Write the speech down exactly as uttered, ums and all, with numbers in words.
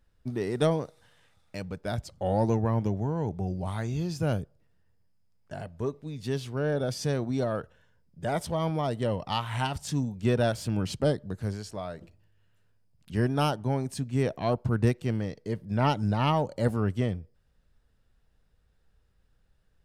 They don't, and but that's all around the world. But why is that? That book we just read, I said we are. That's why I'm like, yo, I have to get at some respect because it's like you're not going to get our predicament, if not now, ever again.